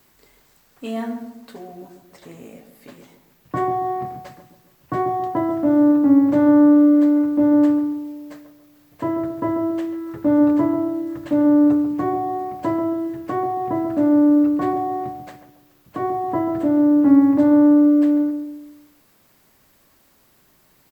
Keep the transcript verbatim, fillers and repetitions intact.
En, to, tre, fire.